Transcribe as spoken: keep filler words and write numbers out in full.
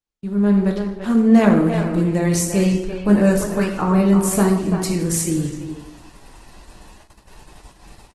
He remembered how narrow had been their escape when Earthquake Island sank into the sea.